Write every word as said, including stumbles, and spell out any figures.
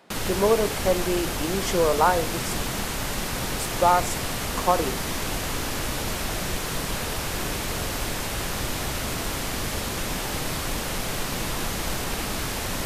The model can be initialized with sparse coding.